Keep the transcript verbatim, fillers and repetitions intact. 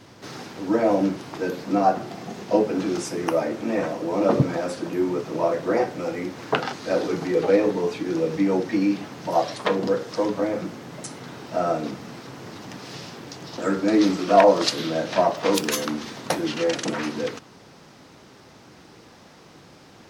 realm that's not open to the city right now. One of them has to do with a lot of grant money that would be available through the B O P box program. Um, there's millions of dollars in that top program through grant money that